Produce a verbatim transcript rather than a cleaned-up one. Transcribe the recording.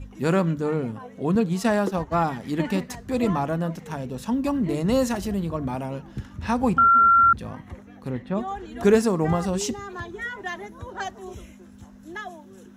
여러분들 오늘 이사야서가 이렇게 특별히 말하는 듯하여도 성경 내내 사실은 이걸 말을 하고 있죠. 그렇죠? 그래서 로마서 십